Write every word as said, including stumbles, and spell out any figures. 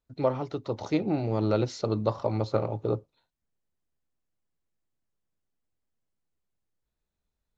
مرحلة التضخيم ولا لسه بتضخم مثلا أو كده؟